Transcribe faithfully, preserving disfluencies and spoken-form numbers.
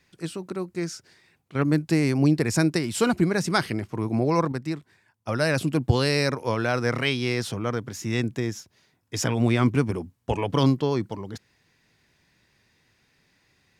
Eso creo que es realmente muy interesante y son las primeras imágenes, porque como vuelvo a repetir, hablar del asunto del poder o hablar de reyes o hablar de presidentes es algo muy amplio, pero por lo pronto y por lo que